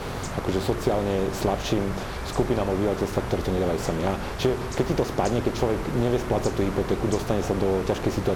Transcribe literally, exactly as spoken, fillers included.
akože sociálne slabším skupinám obyvateľstva, ktoré to nedávajú sami. Čiže keď ti to spadne, keď človek nevie splácať tú hypotéku, dostane sa do ťažkej situácie